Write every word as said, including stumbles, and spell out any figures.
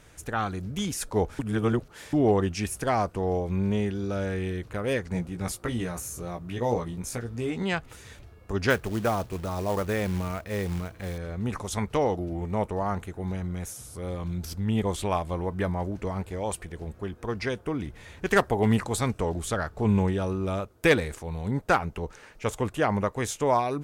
disco suo registrato nelle caverne di Nasprias a Birori in Sardegna, progetto guidato da Laura Dem e eh, Milko Santoru, noto anche come M S um, Miroslav, lo abbiamo avuto anche ospite con quel progetto lì, e tra poco Milko Santoru sarà con noi al telefono. Intanto ci ascoltiamo da questo album